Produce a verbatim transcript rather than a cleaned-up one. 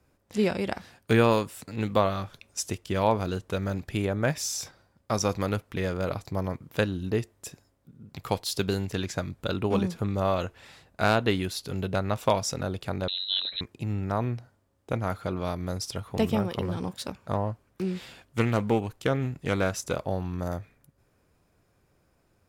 Det gör ju det. Och jag, nu bara sticker jag av här lite, men P M S, alltså att man upplever att man har väldigt kort stubin till exempel, dåligt mm. humör, är det just under denna fasen eller kan det innan den här själva menstruationen? Det kan vara innan också. Ja. Mm. För den här boken jag läste om